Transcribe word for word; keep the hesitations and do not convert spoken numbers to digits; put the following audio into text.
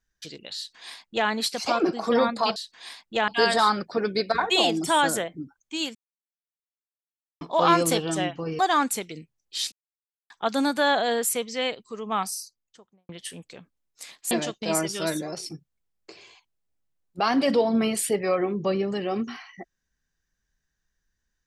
pişirilir. Yani işte şey mi, kuru patlıcan, bir yani patlıcan, kuru biber değil, olması taze mı? Değil. O Bayılırım, Antep'te. bayılırım. Bunlar Antep'in işleri. Adana'da e, sebze kurumaz. Çok nemli çünkü. Sen Evet, çok neyi doğru seviyorsun? söylüyorsun. Ben de dolmayı seviyorum, bayılırım.